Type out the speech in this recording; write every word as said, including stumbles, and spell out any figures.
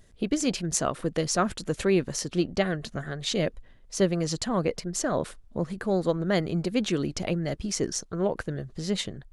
He busied himself with this after the three of us had leaped down to the Han ship, serving as a target himself, while he called on the men individually to aim their pieces and lock them in position.